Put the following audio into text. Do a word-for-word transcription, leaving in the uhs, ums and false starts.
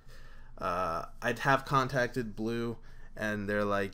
uh, I'd have contacted Blue, and they're like,